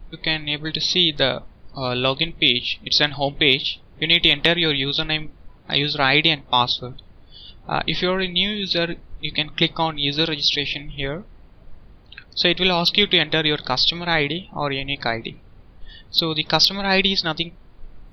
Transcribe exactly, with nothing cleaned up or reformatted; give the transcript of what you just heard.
you can able to see the uh, login page. It's an home page. You need to enter your username, uh, user I D and password. Uh, if you're a new user, you can click on user registration here. So it will ask you to enter your customer I D or unique I D. So the customer I D is nothing